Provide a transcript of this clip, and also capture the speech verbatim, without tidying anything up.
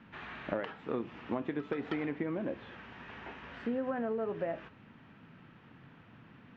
All right, so I want you to say see you in a few minutes. See you in a little bit.